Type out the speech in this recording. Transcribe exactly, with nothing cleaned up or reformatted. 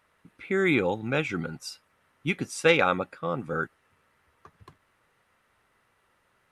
Imperial measurements. You could say I'm a convert.